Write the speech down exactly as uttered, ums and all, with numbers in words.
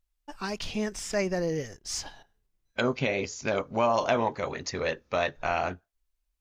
I can't say that it is. Okay, so well, I won't go into it, but uh,